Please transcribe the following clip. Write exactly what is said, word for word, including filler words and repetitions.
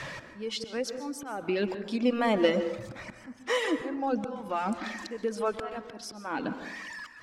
Ești responsabil, cu ghilimele, în Moldova, de dezvoltarea personală.